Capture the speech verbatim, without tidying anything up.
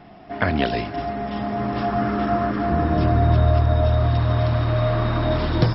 annually.